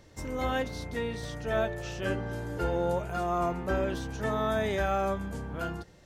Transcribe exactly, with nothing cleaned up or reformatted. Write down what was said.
Life's destruction for our most triumphant